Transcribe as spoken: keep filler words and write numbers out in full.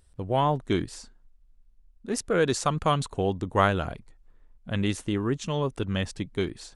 The wild goose. This bird is sometimes called the greylag, and is the original of the domestic goose.